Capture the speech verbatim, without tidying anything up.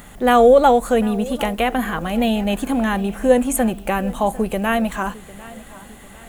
แล้วเราเคยมีวิธีการแก้ปัญหาไหมในในที่ทำงานมีเพื่อนที่สนิทกันพอคุยกันได้ไหมคะ